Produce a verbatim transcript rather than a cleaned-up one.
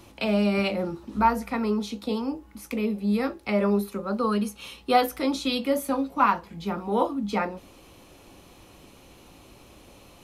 É, basicamente, quem escrevia eram os trovadores, e as cantigas são quatro, de amor, de amizade,